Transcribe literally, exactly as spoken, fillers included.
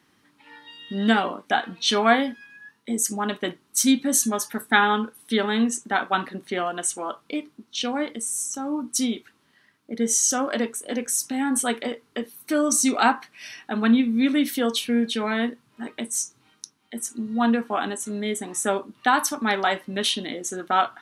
Know that joy is one of the deepest, most profound feelings that one can feel in this world. It joy is so deep. It is so, it, ex, it expands, like it, it fills you up. And when you really feel true joy, like it's, it's wonderful and it's amazing. So that's what my life mission is, is about